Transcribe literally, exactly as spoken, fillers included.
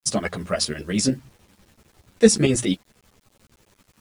stomach compressor in Reason. This means that you